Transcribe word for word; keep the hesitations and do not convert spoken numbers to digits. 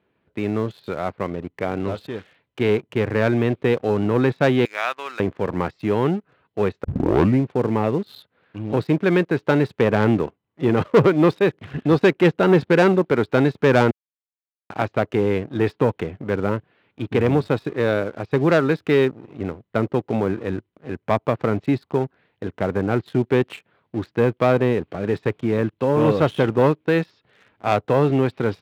latinos, afroamericanos, Así es. que, que realmente o no les ha llegado la información o están mal informados Ujú. o simplemente están esperando. You know? no sé, no sé qué están esperando, pero están esperando hasta que les toque, ¿verdad? Y queremos Ujú. ase- eh, asegurarles que, you know, tanto como el, el, el Papa Francisco, el Cardenal Cupich, usted, Padre, el Padre Ezequiel, todos los Todos. sacerdotes, a todas nuestras